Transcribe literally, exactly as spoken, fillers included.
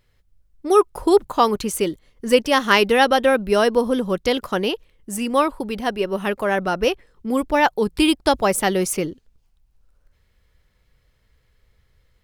মোৰ খুব খং উঠিছিল যেতিয়া হায়দৰাবাদৰ ব্যয়বহুল হোটেলখনে জিমৰ সুবিধা ব্যৱহাৰ কৰাৰ বাবে মোৰ পৰা অতিৰিক্ত পইচা লৈছিল।